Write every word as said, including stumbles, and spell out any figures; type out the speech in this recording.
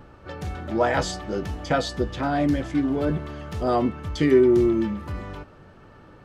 last the test the time, if you would, um, to